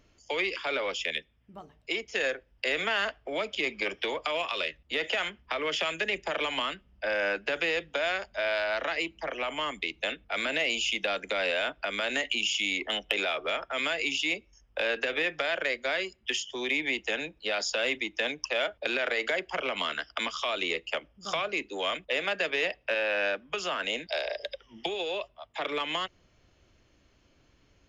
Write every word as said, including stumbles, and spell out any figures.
خوي هەڵەوەشێنێت ئیتر ئێمە وەک یەکگرتو ئەوە ئەڵێ یەکەم هەڵوەشاندنی پەرلەمان دەبێ بە ڕای پەرلەمان بیتن ئەمەنە ئیشی دادگایە ئەمەنە ئیشی ئەنقیلابە ئەمە ئیشی دەبێ بە ڕێگای دستوری بیتن یاسایی بیتن کە لە ڕێگای پەرلەمانە ئەمە خاڵی یەکەم خاڵی دووەم ئێمە دەبێ بزانین بۆ پەرلەمان